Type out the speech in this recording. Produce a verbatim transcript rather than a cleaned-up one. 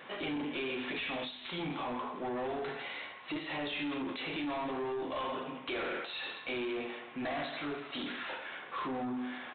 In a fictional steampunk world, this has you taking on the role of Garrett, a master thief who